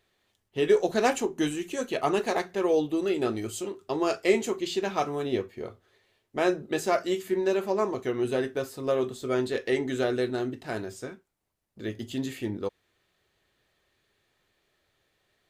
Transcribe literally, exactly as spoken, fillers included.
Harry o kadar çok gözüküyor ki ana karakter olduğuna inanıyorsun ama en çok işi de Hermione yapıyor. Ben mesela ilk filmlere falan bakıyorum. Özellikle Sırlar Odası bence en güzellerinden bir tanesi. Direkt ikinci filmde